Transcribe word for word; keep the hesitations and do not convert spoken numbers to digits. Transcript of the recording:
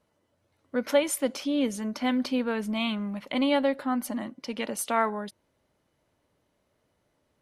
Replace the T's in Tim Tebow's name with any other consonant to get a Star Wars.